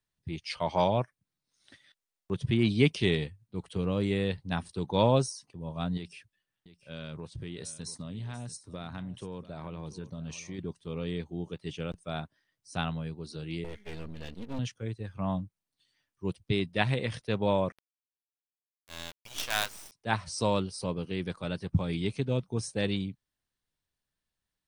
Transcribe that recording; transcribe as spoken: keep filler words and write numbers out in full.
رتبه چهار، رتبه یک دکترای نفت و گاز که واقعا یک رتبه استثنایی هست و همینطور در حال حاضر دانشجوی دکترای حقوق تجارت و سرمایه گذاری بین‌المللی دانشگاه تهران. رتبه ده اختبار، بیش از ده سال سابقه وکالت پایه یک دادگستری.